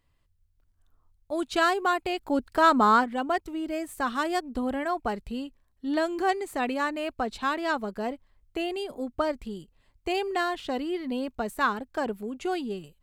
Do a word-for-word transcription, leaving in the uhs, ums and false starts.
ઊંચાઈ માટે કૂદકામાં, રમતવીરે સહાયક ધોરણો પરથી લંઘન સળિયાને પછાડ્યા વગર તેની ઉપરથી તેમના શરીરને પસાર કરવું જોઈએ.